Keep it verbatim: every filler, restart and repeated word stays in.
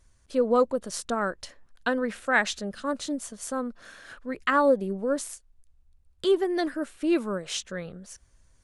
He awoke with a start, unrefreshed and conscious of some reality worse even than her feverish dreams.